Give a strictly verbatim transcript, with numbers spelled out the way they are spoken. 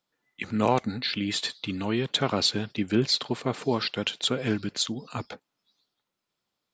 Im Norden schließt die Neue Terrasse die Wilsdruffer Vorstadt zur Elbe zu ab.